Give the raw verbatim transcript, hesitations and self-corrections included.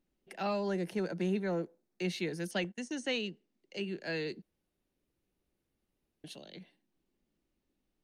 oh, like a kid with behavioral issues. It's like this is a a, a essentially.